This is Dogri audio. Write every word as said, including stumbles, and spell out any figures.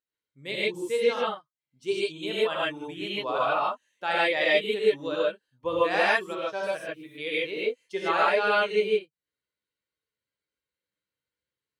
मैं गुस्से जा जे इन्हें पनडुब्बी द्वारा टाइटैनिक दे उप्पर बगैर सुरक्षा सर्टिफिकेट दे चलाए जा रहे हे।